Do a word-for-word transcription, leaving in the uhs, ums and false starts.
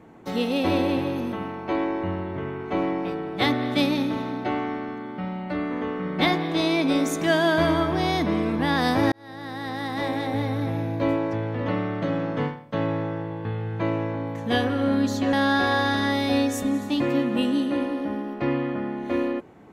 Yeah, and nothing, nothing is going right. Close your eyes and think of me.